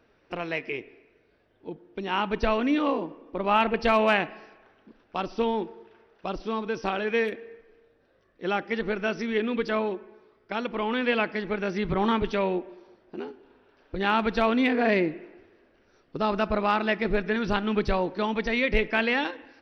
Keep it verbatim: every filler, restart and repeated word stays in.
लैके वो पंजाब बचाओ नहीं, वो परिवार बचाओ है। परसों परसों अपने साले दे इलाके च फिरदा सी भी इनू बचाओ, कल परौणे दे इलाके च फिरदा सी परौणा बचाओ, है ना। पंजाब बचाओ नहीं हैगा ये, वो तो आपदा परिवार लैके फिरदे ने भी सानू बचाओ। क्यों बचाइए? ठेका लिया